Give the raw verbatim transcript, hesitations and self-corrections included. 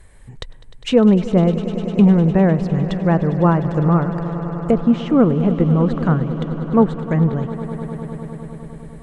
She only said, in her embarrassment rather wide of the mark, that he surely had been most kind, most friendly.